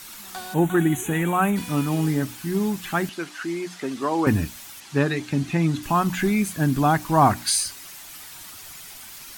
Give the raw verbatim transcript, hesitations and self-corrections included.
overly saline and only a few types of trees can grow in it. That it contains palm trees and black rocks.